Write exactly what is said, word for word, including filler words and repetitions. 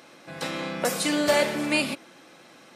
but you let me